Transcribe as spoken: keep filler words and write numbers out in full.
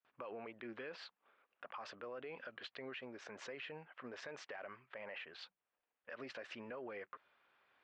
But when we do this, the possibility of distinguishing the sensation from the sense datum vanishes. At least I see no way of